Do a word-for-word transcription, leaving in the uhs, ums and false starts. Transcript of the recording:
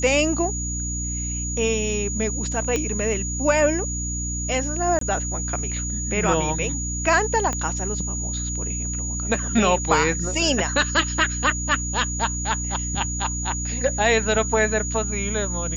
tengo, eh, me gusta reírme del pueblo. Esa es la verdad, Juan Camilo. Pero no. A mí me encanta La Casa de los Famosos, por ejemplo, Juan Camilo. Me no, pues, fascina. No. Ay, eso no puede ser posible, Mónica.